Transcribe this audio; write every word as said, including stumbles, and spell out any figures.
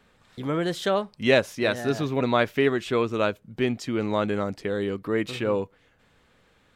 You remember this show? Yes, yes. Yeah. This was one of my favorite shows that I've been to in London, Ontario. Great mm-hmm. show.